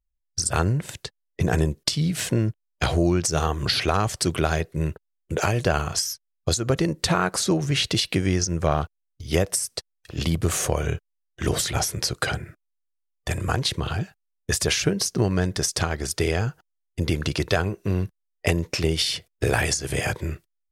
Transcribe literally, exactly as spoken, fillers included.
sanft in einen tiefen, erholsamen Schlaf zu gleiten und all das, was über den Tag so wichtig gewesen war, jetzt liebevoll loslassen zu können. Denn manchmal ist der schönste Moment des Tages der, in dem die Gedanken endlich leise werden